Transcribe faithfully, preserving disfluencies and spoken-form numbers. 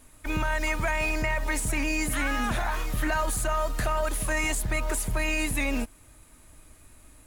Money rain every season. Flow so cold for your speakers freezing.